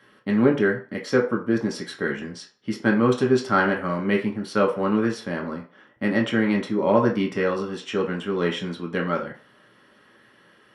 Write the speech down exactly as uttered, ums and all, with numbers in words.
In winter, except for business excursions, he spent most of his time at home making himself one with his family and entering into all the details of his children's relations with their mother.